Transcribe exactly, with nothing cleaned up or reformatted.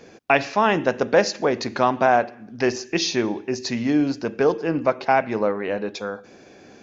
I find that the best way to combat this issue is to use the built-in vocabulary editor.